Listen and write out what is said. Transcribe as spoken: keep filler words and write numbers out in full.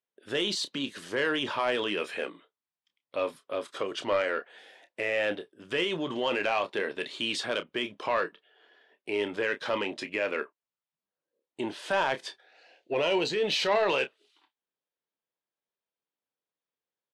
they speak very highly of him, of, of Coach Meyer, and they would want it out there that he's had a big part in their coming together. In fact, when I was in Charlotte,